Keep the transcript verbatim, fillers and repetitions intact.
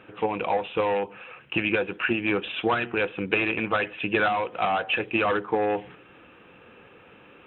and also give you guys a preview of Swipe. We have some beta invites to get out. Uh, check the article